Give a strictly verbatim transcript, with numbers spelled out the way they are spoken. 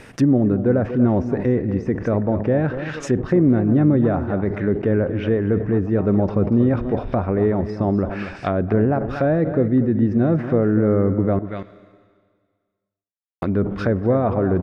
Du monde de la finance et du secteur bancaire, c'est Prime Nyamoya avec lequel j'ai le plaisir de m'entretenir pour parler ensemble de l'après Covid dix-neuf. Le gouvernement de prévoir le